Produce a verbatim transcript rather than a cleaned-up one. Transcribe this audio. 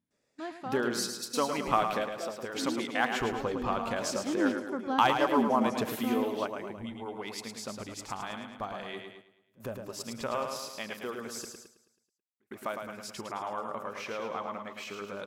There's so many podcasts out there, so many actual play podcasts out there. I never wanted to feel like we were wasting somebody's time by them listening to us. And if they're going to sit forty-five minutes to an hour of our show, I want to make sure that